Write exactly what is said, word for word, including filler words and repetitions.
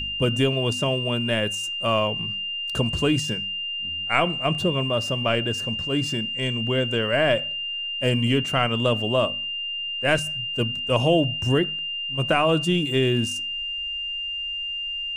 but dealing with someone that's um, complacent. Mm-hmm. I'm I'm talking about somebody that's complacent in where they're at, and you're trying to level up. That's the the whole brick mythology is